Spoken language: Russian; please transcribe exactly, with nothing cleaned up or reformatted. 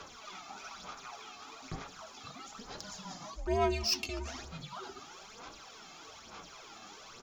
Нянюшки.